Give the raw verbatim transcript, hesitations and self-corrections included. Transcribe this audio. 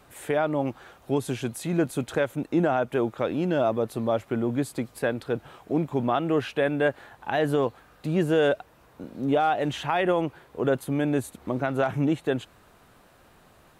Entfernung russische Ziele zu treffen innerhalb der Ukraine, aber zum Beispiel Logistikzentren und Kommandostände. Also diese ja, Entscheidung oder zumindest, man kann sagen, nicht